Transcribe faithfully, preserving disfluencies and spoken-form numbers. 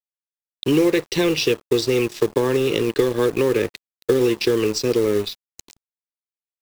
Nordic Township was named for Barney and Gerhard Nordic, early German settlers.